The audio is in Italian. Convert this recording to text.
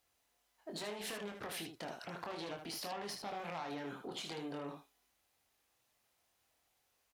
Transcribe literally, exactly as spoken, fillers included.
Jennifer ne approfitta, raccoglie la pistola e spara a Ryan, uccidendolo.